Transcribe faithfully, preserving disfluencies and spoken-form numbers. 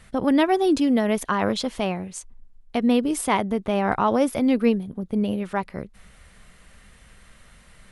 But whenever they do notice Irish affairs, it may be said that they are always in agreement with the native record.